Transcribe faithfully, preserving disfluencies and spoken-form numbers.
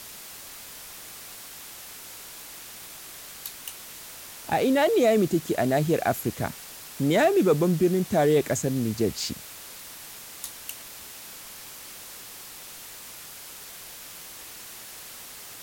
A ina Niamey take a nahiyar Afirka? Niamey babban birnin tarayyar ƙasar Nijar ce.